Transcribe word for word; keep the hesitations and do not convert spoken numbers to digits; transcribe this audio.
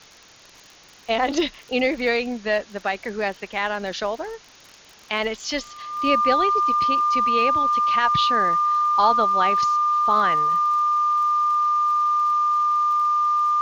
and interviewing the, the biker who has the cat on their shoulder. And it's just the ability to, to be able to capture all of life's fun